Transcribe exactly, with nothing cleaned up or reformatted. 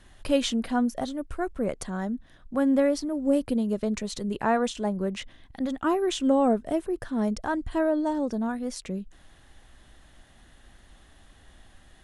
Education comes at an appropriate time when there is an awakening of interest in the Irish language and in Irish lore of every kind unparalleled in our history.